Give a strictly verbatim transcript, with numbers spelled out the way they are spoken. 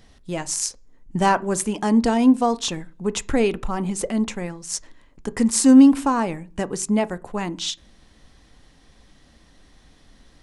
Yes, that was the undying vulture which preyed upon his entrails, the consuming fire that was never quenched.